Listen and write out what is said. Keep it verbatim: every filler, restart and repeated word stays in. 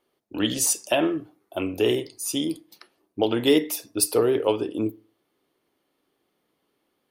Rhys M. and Day C. Muldergate, The Story of the